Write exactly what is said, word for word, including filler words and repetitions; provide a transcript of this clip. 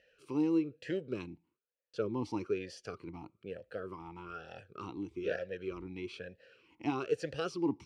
flailing tube men. So most likely he's talking about, you know, Carvana, uh, Lithia, yeah. maybe AutoNation. Uh, it's impossible to